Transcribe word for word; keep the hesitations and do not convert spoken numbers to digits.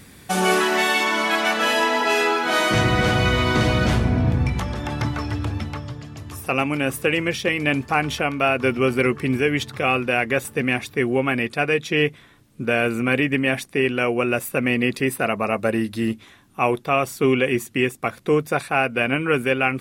سلامونه ستړي مشئ. نن پنځشنبه د دوه زره پنځه ویشت کال د اگست میاشتې اوومه نیټه ده چې د زمري د میاشتې له ولسمې نیټې سره برابرېږي او تاسو له اس پی اس پښتو څخه د نن ورځې لاند